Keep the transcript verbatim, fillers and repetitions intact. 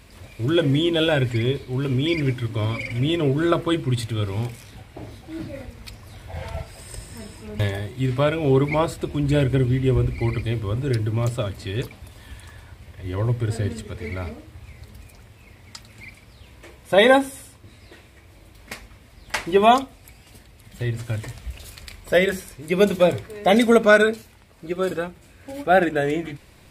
உள்ள மீனெல்லாம் இருக்குது. உள்ள மீன் விட்டுருக்கோம். மீனை உள்ளே போய் பிடிச்சிட்டு வரும். இது பாருங்கள், ஒரு மாதத்துக்கு குஞ்சாக இருக்கிற வீடியோ வந்து போட்டிருக்கேன். இப்போ வந்து ரெண்டு மாதம் ஆச்சு. எவ்வளோ பெருசாகிடுச்சு பார்த்தீங்களா? சைரஸ் இங்கே வா. சைரஸ் காட்டு. சைரஸ் இங்கே வந்து பாரு, தண்ணிக்குள்ளே பாரு. இங்கே பாருதா, பாரு இந்த நீந்தி.